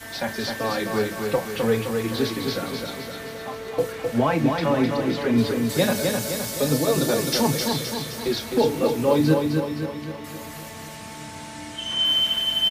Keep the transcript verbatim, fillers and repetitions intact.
satisfied with doctoring existing sounds. Why the tied to the strings of the piano, when the world of electronics is full of noises.